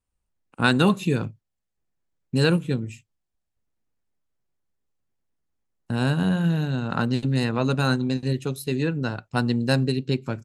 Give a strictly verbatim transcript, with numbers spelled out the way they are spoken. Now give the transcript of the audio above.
Ha, ne okuyor? Neler okuyormuş? Ha, anime. Valla ben animeleri çok seviyorum da pandemiden beri pek vaktim